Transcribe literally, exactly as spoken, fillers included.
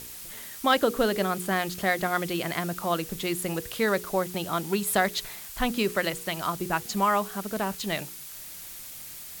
Michael Quilligan on sound, Claire Darmody and Emma Cawley producing, with Ciara Courtney on research. Thank you for listening. I'll be back tomorrow. Have a good afternoon.